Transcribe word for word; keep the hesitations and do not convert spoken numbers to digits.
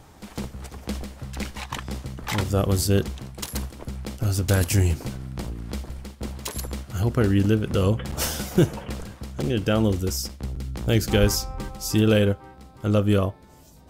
Well, that was it. That was a bad dream. I hope I relive it though. I'm gonna download this. Thanks guys. See you later. I love you all.